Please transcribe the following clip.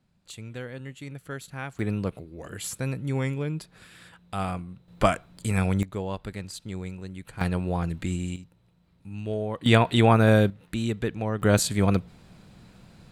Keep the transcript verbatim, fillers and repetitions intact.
their energy in the first half. We didn't look worse than New England. Um, but, you know, when you go up against New England, you kind of want to be more, you know, you want to be a bit more aggressive. You want to